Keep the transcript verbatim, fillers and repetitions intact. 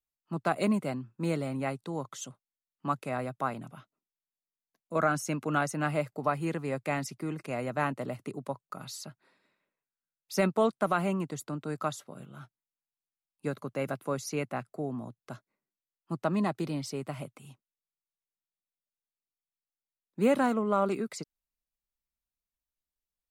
mutta eniten mieleen jäi tuoksu, makea ja painava. Oranssinpunaisena hehkuva hirviö käänsi kylkeä ja vääntelehti upokkaassa. Sen polttava hengitys tuntui kasvoillaan. Jotkut eivät voi sietää kuumuutta, mutta minä pidin siitä heti. Vierailulla oli yksi